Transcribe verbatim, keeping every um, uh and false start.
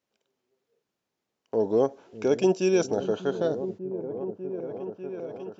ого как интересно ха ха ха